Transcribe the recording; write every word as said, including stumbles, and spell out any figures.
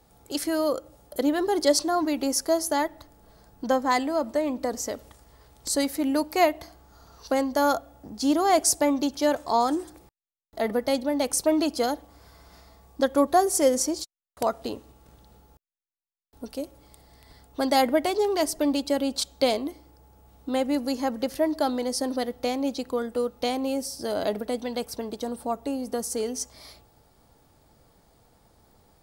If you remember, just now we discussed that the value of the intercept. So, if you look at when the zero expenditure on advertisement expenditure, the total sales is forty. Okay. When the advertising expenditure is ten, maybe we have different combination where ten is equal to ten is uh, advertisement expenditure and forty is the sales.